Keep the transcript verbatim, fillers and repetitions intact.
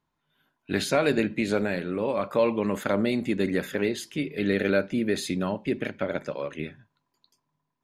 Le sale del Pisanello accolgono frammenti degli affreschi e le relative sinopie preparatorie.